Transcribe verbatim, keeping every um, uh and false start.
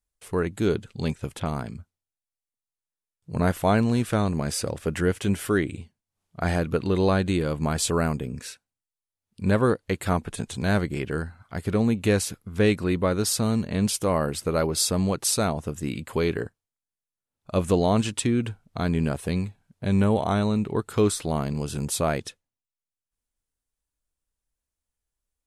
for a good length of time. When I finally found myself adrift and free, I had but little idea of my surroundings. Never a competent navigator, I could only guess vaguely by the sun and stars that I was somewhat south of the equator. Of the longitude, I knew nothing, and no island or coastline was in sight.